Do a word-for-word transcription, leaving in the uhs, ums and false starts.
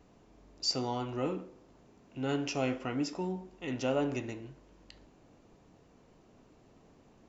Ceylon Road NAN Chiau Primary School and Jalan Geneng